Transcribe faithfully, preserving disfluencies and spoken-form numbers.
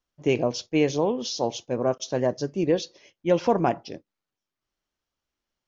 mantega, els pèsols, els pebrots tallats a tires i el formatge.